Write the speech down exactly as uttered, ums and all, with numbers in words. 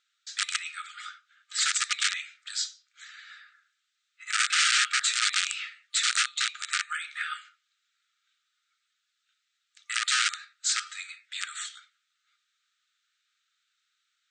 beginning of something meaning. Just an opportunity to go deep within right now and do something beautiful.